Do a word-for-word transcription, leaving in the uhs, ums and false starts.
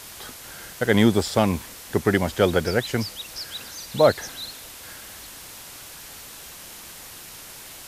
I can use the sun to pretty much tell the direction, but